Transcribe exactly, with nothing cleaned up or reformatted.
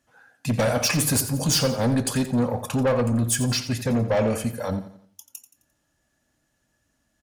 Die bei Abschluss des Buches schon eingetretene Oktoberrevolution spricht ja nur beiläufig an.